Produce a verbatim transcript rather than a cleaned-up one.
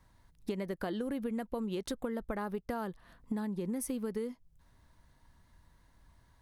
எனது கல்லூரி விண்ணப்பம் ஏற்றுக்கொள்ளப்படாவிட்டால் நான் என்ன செய்வது?